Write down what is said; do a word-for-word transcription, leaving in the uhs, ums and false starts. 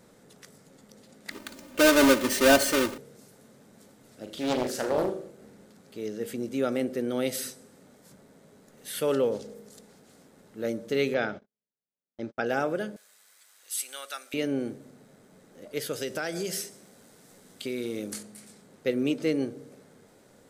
todo lo que se hace aquí en el salón, que definitivamente no es solo la entrega en palabra, sino también esos detalles que permiten